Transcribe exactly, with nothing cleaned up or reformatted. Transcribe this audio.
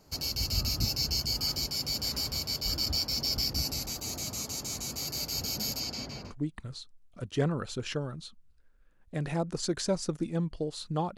Weakness, a generous assurance, and had the success of the impulse not